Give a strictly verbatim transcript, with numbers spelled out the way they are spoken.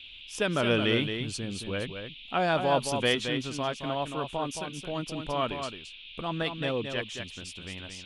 Similarly, resumes Wig, I have observations as I can offer upon certain points and parties, but I'll make no objections, Mister Venus.